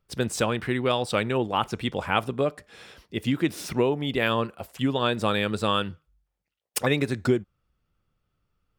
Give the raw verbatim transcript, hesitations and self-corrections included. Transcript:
It's been selling pretty well, so I know lots of people have the book. If you could throw me down a few lines on Amazon, I think it's a good